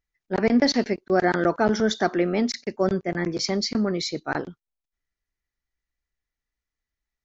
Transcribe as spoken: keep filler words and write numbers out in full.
La venda s'efectuarà en locals o establiments que compten amb llicència municipal.